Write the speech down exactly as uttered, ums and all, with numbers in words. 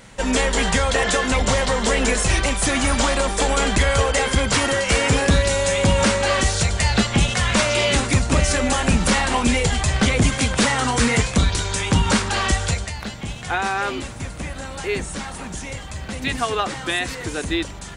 A married girl that don't know where a ring is until you're with a foreign girl that forget her English. You can put your money down on it, yeah, you can count on it. Um, it did hold up best because I did